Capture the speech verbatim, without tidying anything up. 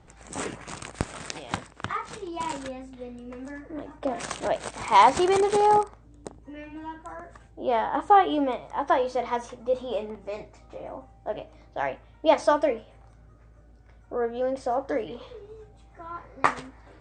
Yeah. Actually, yeah, he has been. Remember? Oh my God. Wait, has he been to jail? Remember that part? Yeah, I thought you meant. I thought you said has he, did he invent jail? Okay, sorry. Yeah, Saw three. We're reviewing Saw three.